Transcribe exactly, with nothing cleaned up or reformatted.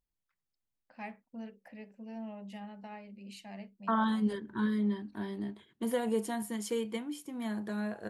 Kalp kırı- kırıklığın olacağına dair bir işaret miydi? Aynen, aynen, aynen. Mesela geçen sene şey demiştim ya daha